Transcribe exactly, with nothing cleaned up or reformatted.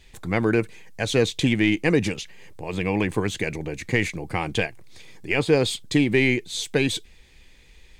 commemorative S S T V images, pausing only for a scheduled educational contact. The S S T V space